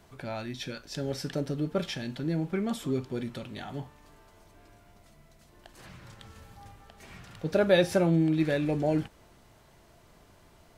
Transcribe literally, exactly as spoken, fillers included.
Calice, siamo al settantadue per cento, andiamo prima su e poi ritorniamo. Potrebbe essere un livello molto...